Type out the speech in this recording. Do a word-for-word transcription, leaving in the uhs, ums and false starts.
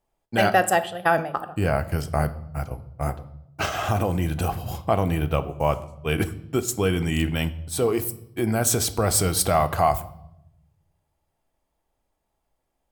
Now, I think that's actually how I make it up. Yeah, because I, I don't, I don't, I don't need a double. I don't need a double pot late this late in the evening. So if and that's espresso style coffee.